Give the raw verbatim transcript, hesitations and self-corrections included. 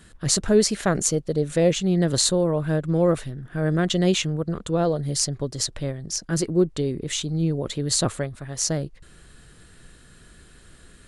I suppose he fancied that if Virginie never saw or heard more of him, her imagination would not dwell on his simple disappearance, as it would do if she knew what he was suffering for her sake.